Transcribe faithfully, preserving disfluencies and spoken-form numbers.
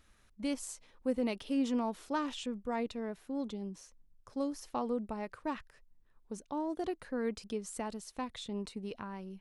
this with an occasional flash of brighter effulgence, close followed by a crack, was all that occurred to give satisfaction to the eye.